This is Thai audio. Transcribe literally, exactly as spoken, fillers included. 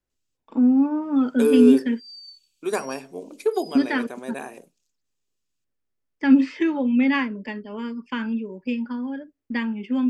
อ๋อเออเออเพลงนี้เคยรู้จักไหมวงมันชื่อวงอะไรรู้จักวะจำไม่ได้จำชื่อวงไม่ได้เหมือนกันแต่ว่าฟังอยู่เพลงเขาดังอยู่ช่วง